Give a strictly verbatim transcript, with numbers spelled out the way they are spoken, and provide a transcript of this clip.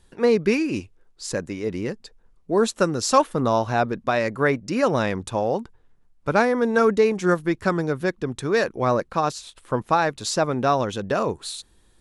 "It may be," said the idiot. "Worse than the sulfonal habit by a great deal, I am told. But I am in no danger of becoming a victim to it while it costs from five to seven dollars a dose."